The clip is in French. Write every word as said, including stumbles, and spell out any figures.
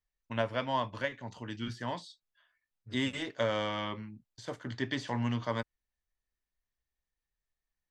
on a vraiment un break entre les deux séances. Et euh, sauf que le T P sur le monochromatique,